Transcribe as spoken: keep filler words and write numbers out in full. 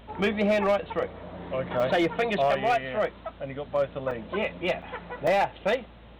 Move your hand right through. Okay. So your fingers oh, come yeah, right yeah. through. And you got both the legs. Yeah, yeah. Now, see?